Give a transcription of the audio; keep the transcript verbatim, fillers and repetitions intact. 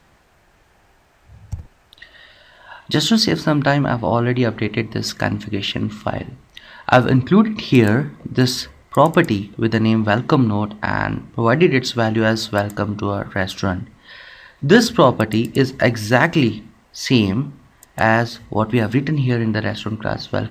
Just to save some time, I've already updated this configuration file. I've included here this property with the name welcome note and provided its value as welcome to our restaurant. This property is exactly same as what we have written here in the restaurant class welcome.